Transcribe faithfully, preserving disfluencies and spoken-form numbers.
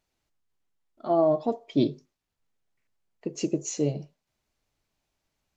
어, 커피. 그치, 그치.